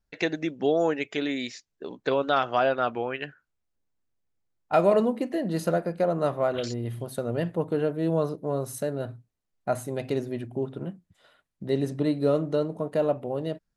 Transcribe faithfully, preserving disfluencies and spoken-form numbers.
Aquele de boina, aquele. Tem uma navalha na boina. Agora eu nunca entendi. Será que aquela navalha ali funciona mesmo? Porque eu já vi uma, uma cena assim naqueles vídeos curtos, né? Deles brigando, dando com aquela boina